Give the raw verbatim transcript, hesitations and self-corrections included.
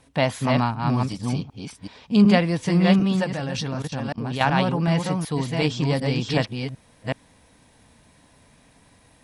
pesama, a muzici. Intervju sa njim zabeležila sam u januaru mesecu dve hiljade četvrte.